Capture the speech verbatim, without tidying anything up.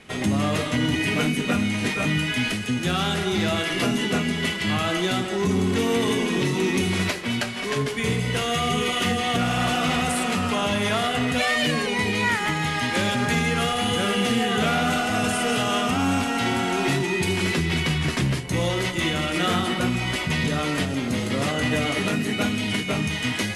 Nyanyian hanya untukmu ku pinta supaya kamu gembira, gembira selalu. Pontianak jangan merada.